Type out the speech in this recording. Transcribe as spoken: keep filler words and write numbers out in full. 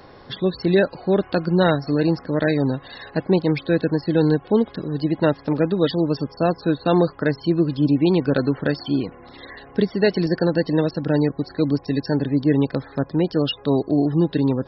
шло в селе Хортогна Заларинского района. Отметим, что этот населенный пункт в две тысячи девятнадцатом году вошел в ассоциацию самых красивых деревень и городов России. Председатель Законодательного собрания Иркутской области Александр Ведерников отметил, что у внутреннего